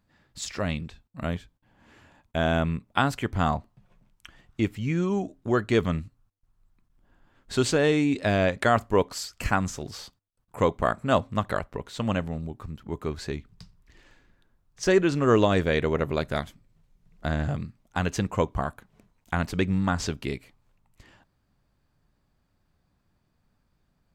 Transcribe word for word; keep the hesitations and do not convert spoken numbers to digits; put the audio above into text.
strained, right? Um, ask your pal, if you were given, so say uh, Garth Brooks cancels Croke Park. No, not Garth Brooks. Someone everyone would come would go see. Say there's another Live Aid or whatever like that, um, and it's in Croke Park, and it's a big, massive gig.